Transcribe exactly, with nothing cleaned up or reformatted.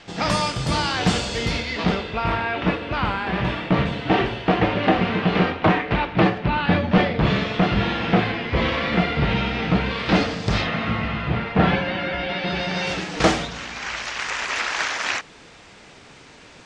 Come on, fly with me, we'll fly, we'll fly. Back up, let's fly away.